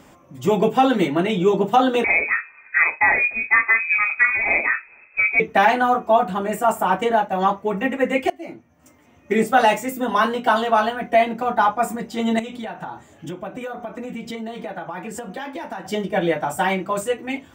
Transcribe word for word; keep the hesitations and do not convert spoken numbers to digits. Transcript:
जोगफल में माने योगफल में tan और cot हमेशा साथ ही रहता है। वहां कोऑर्डिनेट में देखे थे प्रिंसिपल एक्सिस में मान निकालने वाले में tan cot आपस में चेंज नहीं किया था, जो पति और पत्नी थी चेंज नहीं किया था, बाकी सब क्या किया था चेंज कर लिया था साइन कोसेक में